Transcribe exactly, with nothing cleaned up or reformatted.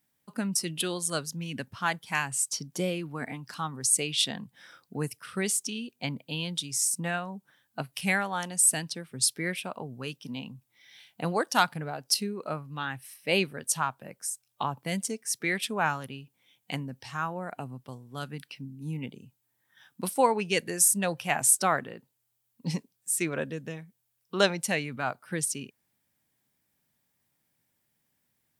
Welcome to Jules Loves Me, the podcast. Today we're in conversation with Christy and Angie Snow of Carolina Center for Spiritual Awakening. And we're talking about two of my favorite topics, authentic spirituality and the power of a beloved community. Before we get this snowcast started, see what I did there? Let me tell you about Christy.